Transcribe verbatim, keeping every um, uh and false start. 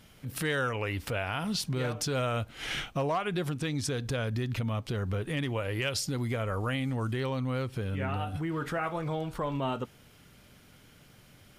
fairly fast, but yep. uh, a lot of different things that uh, did come up there. But anyway, yes, we got our rain we're dealing with. And, yeah, uh, we were traveling home from uh, the